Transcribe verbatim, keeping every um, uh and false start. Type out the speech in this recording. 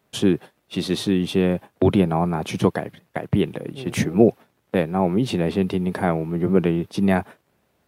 是其实是一些古典，然后拿去做改改变的一些曲目。嗯、对，那我们一起来先听听看，我们原本的尽量